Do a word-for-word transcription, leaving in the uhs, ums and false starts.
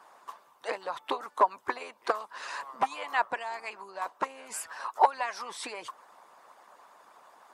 los tours completos, Viena, Praga y Budapest, o la Rusia